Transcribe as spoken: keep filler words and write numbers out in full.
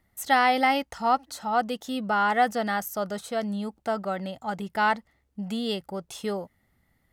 स्रायलाई थप छदेखि बाह्रजना सदस्य नियुक्त गर्ने अधिकार दिइएको थियो।